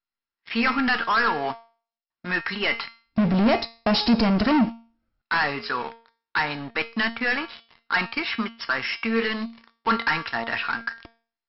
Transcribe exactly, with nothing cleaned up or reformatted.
vierhundert Euro. Möbliert. Möbliert? Was steht denn drin? Also, ein Bett natürlich, ein Tisch mit zwei Stühlen und ein Kleiderschrank.